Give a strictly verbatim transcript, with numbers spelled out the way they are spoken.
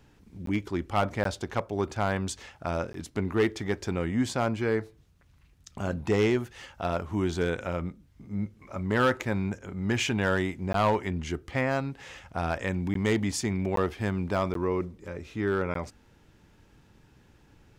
weekly podcast a couple of times. Uh, it's been great to get to know you, Sanjay. Uh, Dave, uh, who is a, a American missionary now in Japan, uh, and we may be seeing more of him down the road uh, here, and I'll